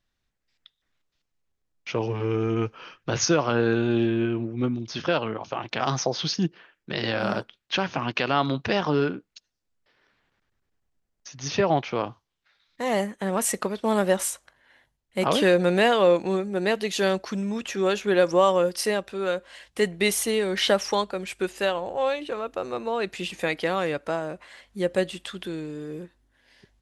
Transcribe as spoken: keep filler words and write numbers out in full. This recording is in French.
Genre, euh, ma sœur euh, ou même mon petit frère, je leur faire un câlin sans souci. Mais euh, Ouais. tu vois, faire un câlin à mon père, euh, c'est différent, tu vois. Ouais, euh, moi, c'est complètement l'inverse. Ah Avec ouais? euh, ma mère, euh, ouais, ma mère, dès que j'ai un coup de mou, tu vois, je vais la voir, euh, tu sais, un peu euh, tête baissée, euh, chafouin, comme je peux faire. Oh, oui, ça va pas, maman. Et puis, j'ai fait un câlin, il n'y a pas, il y a pas du tout de.